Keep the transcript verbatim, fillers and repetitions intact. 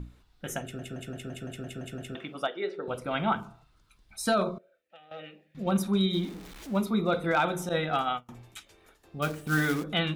essentially, people's ideas for what's going on. So um, once we once we look through, I would say um, look through, and